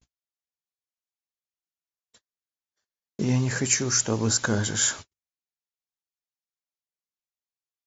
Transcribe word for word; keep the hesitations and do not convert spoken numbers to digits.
Я не хочу, чтобы скажешь.